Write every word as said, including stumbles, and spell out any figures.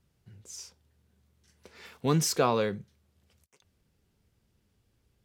One scholar